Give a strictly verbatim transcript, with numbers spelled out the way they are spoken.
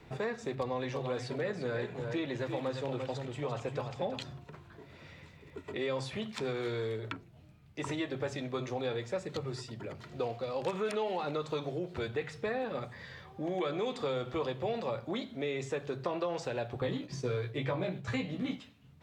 Faire, c'est pendant les jours de la semaine, écouter les informations de France Culture à sept heures trente. Et ensuite, euh, essayer de passer une bonne journée avec ça, c'est pas possible. Donc, euh, revenons à notre groupe d'experts, où un autre peut répondre « Oui, mais cette tendance à l'apocalypse est quand même très biblique. »